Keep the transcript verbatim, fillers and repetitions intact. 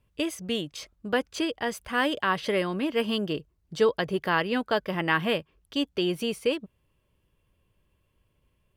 इस बीच, बच्चे अस्थायी आश्रयों में रहेंगे, जो अधिकारियों का कहना है कि तेजी से